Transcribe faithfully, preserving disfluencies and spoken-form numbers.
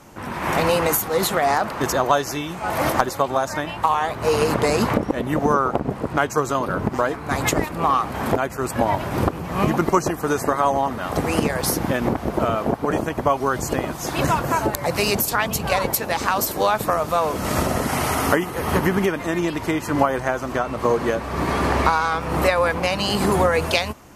My name is Liz Rabb. It's L I Z. How do you spell the last name? R A A B. And you were Nitro's owner, right? Nitro's mom. Nitro's mom. Mm-hmm. You've been pushing for this for how long now? Three years. And uh, what do you think about where it stands? I think it's time to get it to the House floor for a vote. Are you, have you been given any indication why it hasn't gotten a vote yet? Um, there were many who were against